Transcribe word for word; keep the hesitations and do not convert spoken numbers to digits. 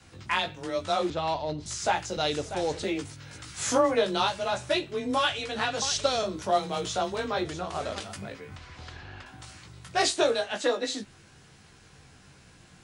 Admiral. Those are on Saturday the fourteenth through the night, but I think we might even have a Stern promo somewhere. Maybe not, I don't know, maybe. Let's do that. I tell you, this is...